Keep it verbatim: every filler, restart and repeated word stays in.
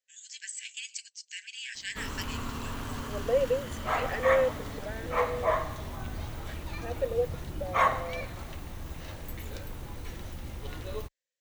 رودي بس احكي لي انت كنت بتعملي ايه عشان انا هفاجئك دلوقتي. والله يا بنتي انا كنت بعمل عارفه اللي هو كنت